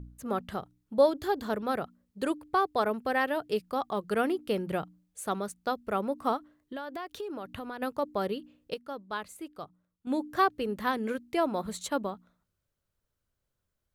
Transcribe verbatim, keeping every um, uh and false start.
ମଠ ବୌଦ୍ଧ ଧର୍ମର ଦ୍ରୁକ୍‌ପା ପରମ୍ପରାର ଏକ ଅଗ୍ରଣୀ କେନ୍ଦ୍ର, ସମସ୍ତ ପ୍ରମୁଖ ଲଦାଖୀ ମଠମାନଙ୍କ ପରି ଏକ ବାର୍ଷିକ ମୁଖା ପିନ୍ଧା ନୃତ୍ୟ ମହୋତ୍ସବ